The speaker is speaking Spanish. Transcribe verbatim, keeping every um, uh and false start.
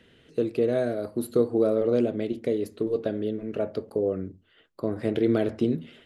el que era justo jugador del América y estuvo también un rato con, con Henry Martín.